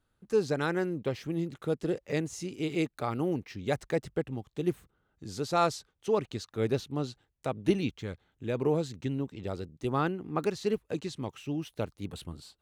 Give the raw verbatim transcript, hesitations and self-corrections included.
تہٕ زنانَن دۄشوٕنی ہٕنٛدِ خٲطرٕ این سی اے اے قونوٗن چھُ یَتھ کَتھِ پٮ۪ٹھ مُختٔلِف زٕ ساس ژور کِس قٲیدس منٛز تبدیلی چھےٚ لِبیروہَس گِنٛدنُک اِجازت دِوان، مگر صرف أکِس مخصوٗص ترتیبس منٛز۔